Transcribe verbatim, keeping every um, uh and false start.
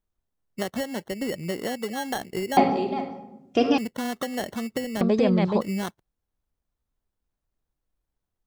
Và thêm một cái điểm nữa đúng không bạn, ý là ý là cái ngày công nghệ thông tin là bây giờ mình hội nhập